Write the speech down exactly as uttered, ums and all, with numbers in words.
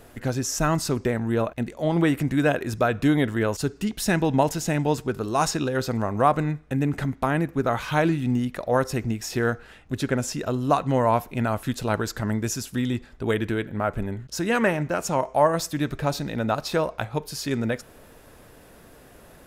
because it sounds so damn real, and the only way you can do that is by doing it real. So deep sample multi-samples with velocity layers and round robin, and then combine it with our highly unique aura techniques here, which you're gonna see a lot more of in our future libraries coming. This is really the way to do it, in my opinion. So yeah, man, that's our Aura Studio Percussion in a nutshell. I hope to see you in the next